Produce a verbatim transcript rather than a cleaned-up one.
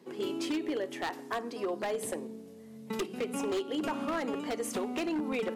P tubular trap under your basin. It fits neatly behind the pedestal, getting rid of